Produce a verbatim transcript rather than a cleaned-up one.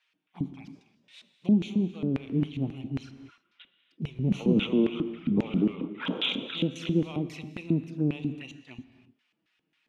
Bonjour, euh, monsieur Martinez. Merci. Bonjour. Merci d'avoir accepté notre invitation.